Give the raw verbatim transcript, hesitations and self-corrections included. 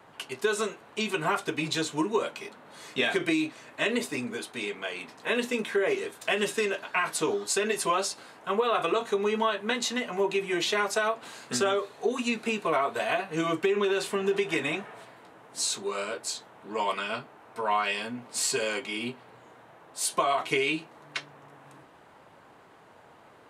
It doesn't even have to be just woodworking. Yeah. It could be anything that's being made, anything creative, anything at all. Send it to us and we'll have a look and we might mention it and we'll give you a shout out. Mm-hmm. So all you people out there who have been with us from the beginning, Swirt, Ronna, Brian, Sergey, Sparky,